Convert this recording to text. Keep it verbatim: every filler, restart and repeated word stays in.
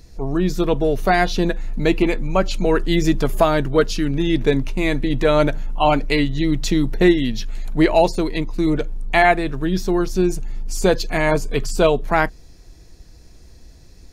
reasonable fashion, making it much more easy to find what you need than can be done on a YouTube page. We also include added resources such as Excel practice